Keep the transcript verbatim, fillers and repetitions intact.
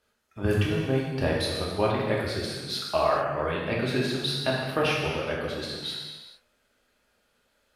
The two main types of aquatic ecosystems are marine ecosystems and freshwater ecosystems.